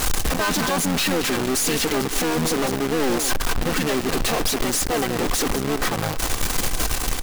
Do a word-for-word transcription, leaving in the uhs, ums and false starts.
About a dozen children were seated on forms along the walls, looking over the tops of their spelling books at the newcomer.